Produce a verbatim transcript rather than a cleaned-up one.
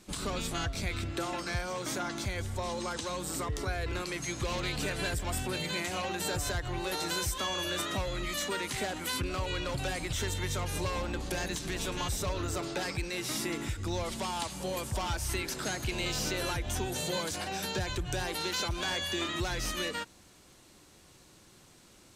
Close when I can't condone that whole shot, can't fold like roses. I'm platinum. If you golden, can't pass my split, you can't hold this. That's sacrilegious, it's stone on this potent. You Twitter capping for knowing, no bagging tricks, bitch. I'm flowing, the baddest bitch on my shoulders. I'm bagging this shit, glorified, four, five, six, cracking this shit like two fours. Back to back, bitch, I'm active, blacksmith.